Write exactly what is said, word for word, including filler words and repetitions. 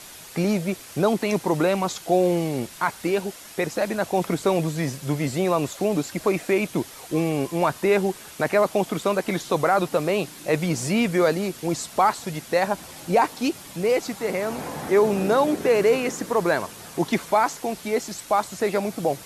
clive, não tenho problemas com aterro. Percebe na construção do, do vizinho lá nos fundos que foi feito um, um aterro. Naquela construção daquele sobrado também é visível ali um espaço de terra. E aqui, nesse terreno, eu não terei esse problema, o que faz com que esse espaço seja muito bom.